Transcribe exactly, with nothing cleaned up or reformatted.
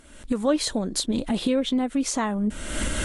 Your voice haunts me, I hear it in every sound.